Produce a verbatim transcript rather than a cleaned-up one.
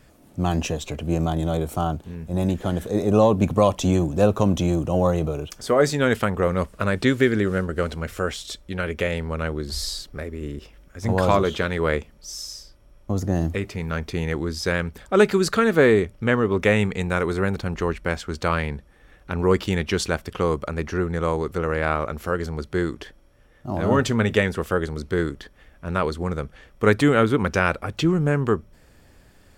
Manchester, to be a Man United fan, mm. in any kind of, it'll all be brought to you. They'll come to you. Don't worry about it. So I was a United fan growing up, and I do vividly remember going to my first United game when I was maybe, I was in was college it? anyway. What was the game? eighteen, nineteen. It was, um, I like, it was kind of a memorable game in that it was around the time George Best was dying, and Roy Keane had just left the club, and they drew nil all with Villarreal, and Ferguson was booed. Oh, there wow. weren't too many games where Ferguson was booed, and that was one of them. But I do, I was with my dad. I do remember